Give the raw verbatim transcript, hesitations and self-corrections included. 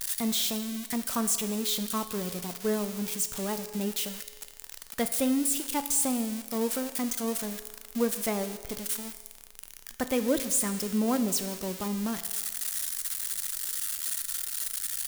and shame and consternation operated at will in his poetic nature. The things he kept saying over and over were very pitiful, but they would have sounded more miserable by much.